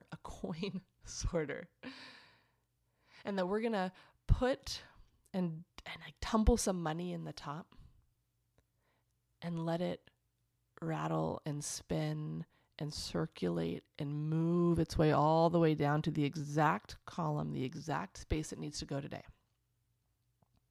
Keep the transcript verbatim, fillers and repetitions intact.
a coin sorter. And that we're going to put and, and like tumble some money in the top and let it rattle and spin and circulate and move its way all the way down to the exact column, the exact space it needs to go today.